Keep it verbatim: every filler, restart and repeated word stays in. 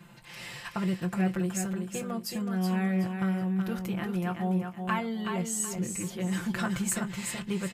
Aber nicht nur körperlich, sondern emotional, ähm, durch die Ernährung, alles Mögliche kann dieser Leber